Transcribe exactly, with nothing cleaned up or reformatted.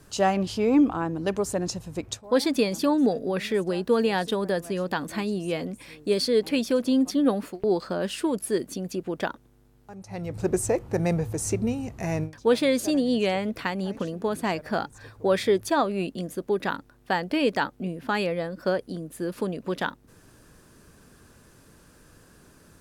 Jane Hume, I'm a Liberal Senator for Victoria. 我是简修姆，我是维多利亚州的自由党参议员，也是退休金、金融服务和数字经济部长。I'm Tanya Plibersek, the member for Sydney, and 我是悉尼议员谭尼普林波塞克，我是教育影子部长、反对党女发言人和影子妇女部长。